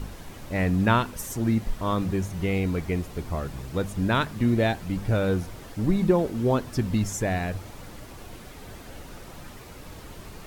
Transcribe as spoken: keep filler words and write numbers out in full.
and not sleep on this game against the Cardinals. Let's not do that because we don't want to be sad.